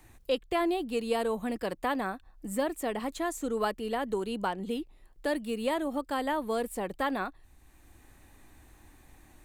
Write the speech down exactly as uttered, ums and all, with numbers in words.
एकट्याने गिर्यारोहण करताना जर चढाच्या सुरुवातीला दोरी बांधली तर गिर्यारोहकाला वर चढताना